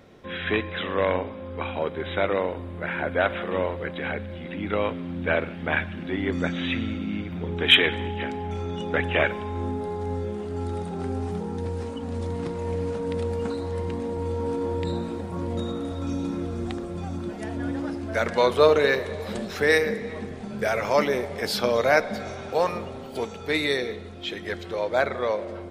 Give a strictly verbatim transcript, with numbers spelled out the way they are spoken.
فکر را و حادثه را و هدف را و جهتگیری را در محدوده وسیعی منتشر می‌کرد و کرد. در بازار کوفه در حال اسارت اون خطبه شگفت‌آور را